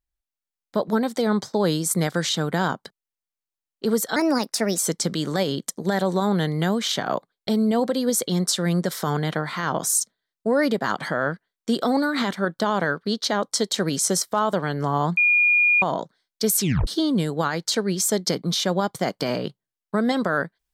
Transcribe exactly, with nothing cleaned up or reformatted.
But one of their employees never showed up. It was unlike Teresa to be late, let alone a no-show, and nobody was answering the phone at her house. Worried about her, the owner had her daughter reach out to Teresa's father-in-law to see if he knew why Teresa didn't show up that day. Remember,